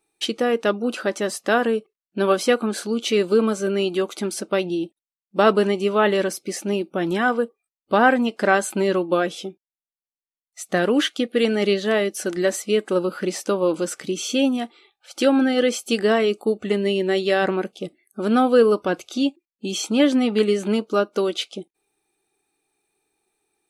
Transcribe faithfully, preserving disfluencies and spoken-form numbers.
считает обуть, хотя старые, но во всяком случае вымазанные дегтем сапоги. Бабы надевали расписные понявы, парни красные рубахи. Старушки принаряжаются для светлого Христового воскресенья в темные растягаи, купленные на ярмарке, в новые лопатки и снежной белизны платочки.